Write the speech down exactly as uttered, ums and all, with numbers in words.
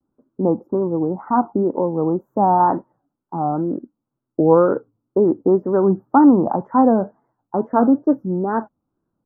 makes me really happy or really sad, um, or is, is really funny. I try to, I try to just match